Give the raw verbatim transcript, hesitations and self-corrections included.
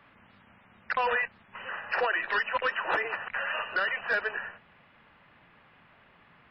Charlie twenty, three Charlie twenty, ninety-seven.